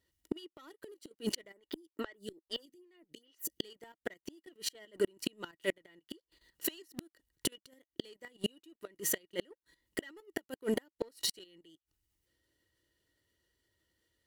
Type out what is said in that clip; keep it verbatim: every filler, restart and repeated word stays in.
మీ పార్కును చూపించడానికి మరియు ఏదైనా డీల్స్ లేదా ప్రత్యేక విషయాల గురించి మాట్లాడడానికి ఫేస్బుక్, ట్విట్టర్ లేదా యూట్యూబ్ వంటి సైట్లలో క్రమం తప్పకుండా పోస్ట్ చేయండి.